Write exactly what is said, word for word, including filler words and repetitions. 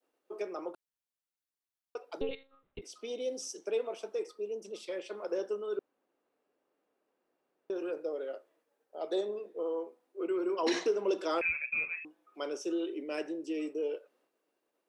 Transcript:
നമുക്ക് എക്സ്പീരിയൻസ് ഇത്രയും വർഷത്തെ എക്സ്പീരിയൻസിന് ശേഷം അദ്ദേഹത്തിൽ നിന്ന് ഒരു എന്താ പറയാ അദ്ദേഹം ഒരു ഒരു ഔട്ട് നമ്മൾ മനസ്സിൽ ഇമാജിൻ ചെയ്ത്